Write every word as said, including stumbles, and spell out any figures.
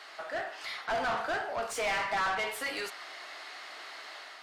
അത് നമുക്ക് ചെയ്യാൻ ടാബ്ലറ്റ്സ് യൂസ്